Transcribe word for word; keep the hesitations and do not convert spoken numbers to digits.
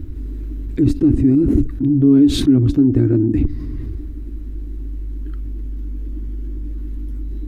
esta ciudad no es lo bastante grande.